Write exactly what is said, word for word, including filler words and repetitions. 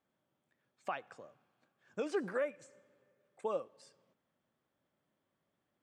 Fight Club. Those are great quotes.